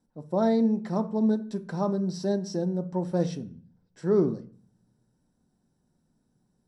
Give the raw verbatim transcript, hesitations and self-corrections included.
A fine compliment to common sense and the profession, truly.